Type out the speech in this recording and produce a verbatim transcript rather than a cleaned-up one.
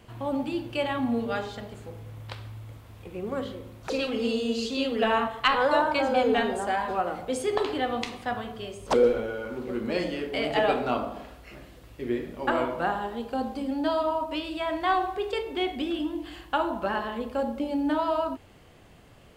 On dit qu'elle a un mourage, chantez faux. Eh bien moi j'ai... Chiouli, chioula, à quoi qu'est-ce bien dans ça. Voilà. Mais c'est nous qui l'avons fabriqué. Euh, le premier, il est pas de nom. Eh bien, on va... Au barricade du Nord, il y en a une petite de bing. Au barricade du Nord.